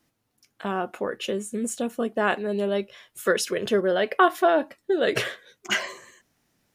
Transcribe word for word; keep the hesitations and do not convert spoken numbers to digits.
uh, porches and stuff like that. And then they're like, first winter, we're like, oh, fuck. Like,